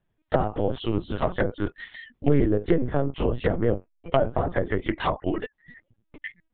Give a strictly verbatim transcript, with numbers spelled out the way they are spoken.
大多数是好像是为了健康着想，没有办法才才去跑步的。